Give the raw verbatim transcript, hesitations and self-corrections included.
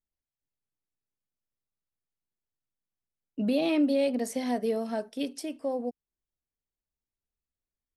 Bien, bien, gracias a Dios. Aquí, chico, bu-